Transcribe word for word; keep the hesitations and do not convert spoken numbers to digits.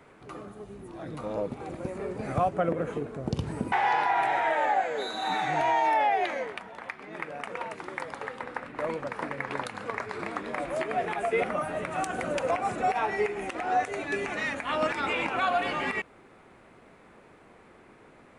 Hoppa lo prosciutto. Bravo,